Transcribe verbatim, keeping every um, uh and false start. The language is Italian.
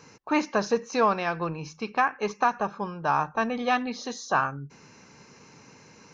Questa sezione agonistica è stata fondata negli anni sessanta.